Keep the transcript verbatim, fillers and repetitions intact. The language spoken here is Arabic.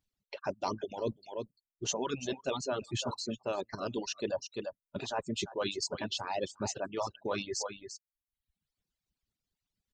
حد عنده مرض ومرض، وشعور ان انت مثلا في شخص انت كان عنده مشكله مشكله ما كانش عارف يمشي كويس، ما كانش عارف مثلا يقعد كويس كويس